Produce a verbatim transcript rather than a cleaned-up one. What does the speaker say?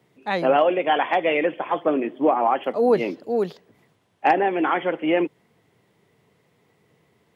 ايوه. طب اقول لك على حاجه هي لسه حاصله من اسبوع او عشرة ايام. قول قول. انا من عشرة ايام